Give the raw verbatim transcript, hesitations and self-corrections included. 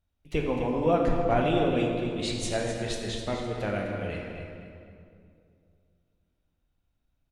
Egiteko moduak balio behitu bizitzaren beste esparruetara ere.